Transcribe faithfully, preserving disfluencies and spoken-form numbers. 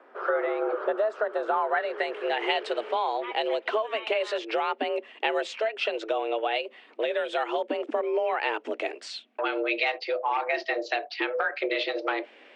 The district is already thinking ahead to the fall, and with COVID cases dropping and restrictions going away, leaders are hoping for more applicants. When we get to August and September, conditions might